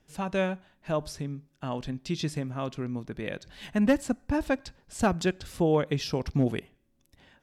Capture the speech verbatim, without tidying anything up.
Father helps him out and teaches him how to remove the beard. And that's a perfect subject for a short movie.